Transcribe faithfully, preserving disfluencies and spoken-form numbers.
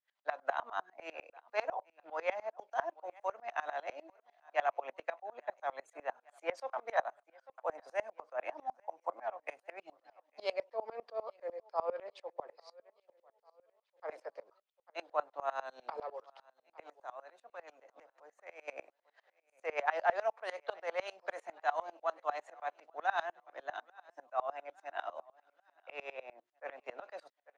las damas, eh, pero voy a ejecutar conforme a la ley y a la política pública establecida. Si eso cambiara, pues entonces ejecutaríamos conforme a lo que esté vigente. Y en este momento, el Estado de Derecho, ¿cuál es? Para este tema. En cuanto al, al aborto. El Estado de Derecho, pues el, después se, se, hay, hay unos proyectos de ley presentados en cuanto a ese particular, ¿verdad? Presentados en el Senado. Eh, pero entiendo que eso